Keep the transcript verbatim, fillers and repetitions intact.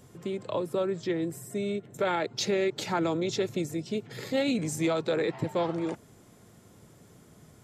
دید آزار جنسی و چه کلامی چه فیزیکی خیلی زیاد داره اتفاق میفته.